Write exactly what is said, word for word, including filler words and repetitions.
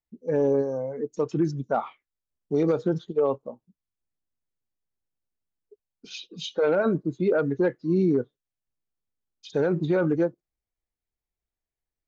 آه، التطريز بتاعها، ويبقى فيه الخياطة. ش- اشتغلت فيه قبل كده كتير. اشتغلت فيه قبل كده.